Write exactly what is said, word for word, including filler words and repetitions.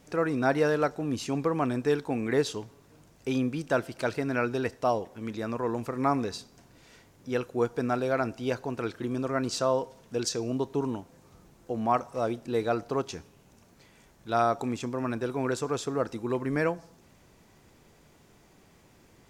extraordinaria de la Comisión Permanente del Congreso e invita al Fiscal General del Estado, Emiliano Rolón Fernández, y al Juez Penal de Garantías contra el Crimen Organizado del segundo turno, Omar David Legal Troche. La Comisión Permanente del Congreso resuelve artículo primero.